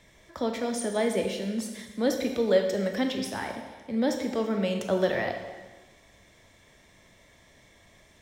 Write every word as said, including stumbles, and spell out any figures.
Cultural civilizations, most people lived in the countryside, and most people remained illiterate.